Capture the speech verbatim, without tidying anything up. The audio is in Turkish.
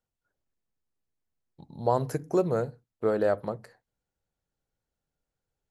Mantıklı mı böyle yapmak?